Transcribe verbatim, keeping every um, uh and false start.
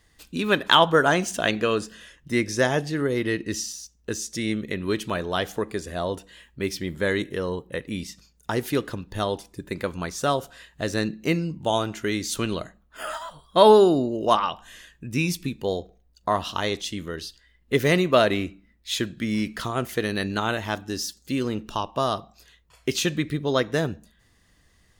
Even Albert Einstein goes, the exaggerated is esteem in which my life work is held makes me very ill at ease. I feel compelled to think of myself as an involuntary swindler. Oh, wow. These people are high achievers. If anybody should be confident and not have this feeling pop up, it should be people like them.